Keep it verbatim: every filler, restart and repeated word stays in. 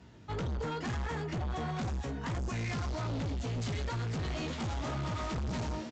多坎坷，爱会让我们坚持到最后。